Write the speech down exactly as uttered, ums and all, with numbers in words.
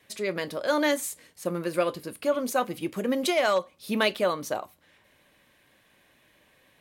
history of mental illness. Some of his relatives have killed himself. If you put him in jail, he might kill himself.